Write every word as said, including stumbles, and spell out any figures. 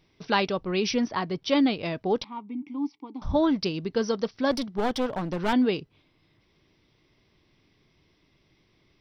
Flight operations at the Chennai airport have been closed for the whole day because of the flooded water on the runway.